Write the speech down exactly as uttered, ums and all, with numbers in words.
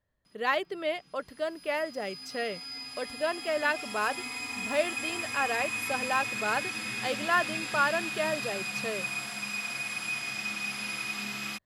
रातिमे ओठगन कयल जाइत छै, ओठगन कयलाक बाद भरि दिन आ राति सहलाक बाद अगिला दिन पारण कयल जाइत छै।